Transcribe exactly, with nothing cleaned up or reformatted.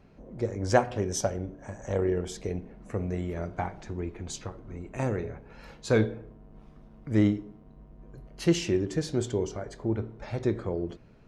get exactly the same area of skin from the uh, back to reconstruct the area. So the tissue, the Tissumus dorsi, is called a pedicled